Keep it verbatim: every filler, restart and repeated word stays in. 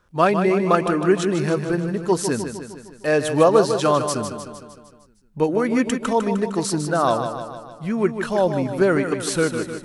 My name might originally have been Nicholson, as well as Johnson. But were you to call me Nicholson now, you would call me very absurdly.